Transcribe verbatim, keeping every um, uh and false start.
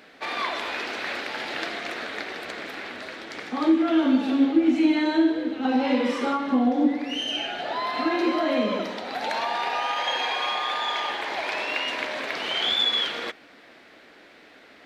On drums from Louisiana, by way of Stockholm, Randy Blade.